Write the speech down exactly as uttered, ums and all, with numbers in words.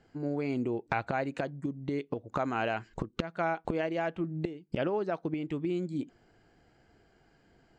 muwendo akaali kajjudde okukamala. Ku ttaka kwe yali atudde yalowooza ku bintu bingi.